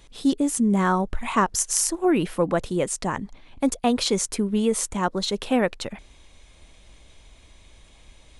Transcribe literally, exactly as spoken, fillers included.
He is now perhaps sorry for what he has done and anxious to re-establish a character.